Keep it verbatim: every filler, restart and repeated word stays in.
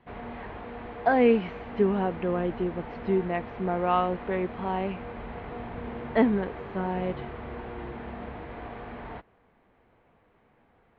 I still have no idea what to do next, my raspberry pie. Emmett sighed.